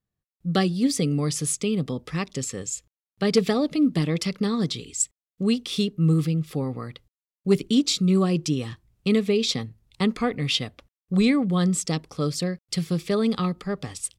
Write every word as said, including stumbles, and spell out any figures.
By using more sustainable practices, by developing better technologies, we keep moving forward. With each new idea, innovation, and partnership, we're one step closer to fulfilling our purpose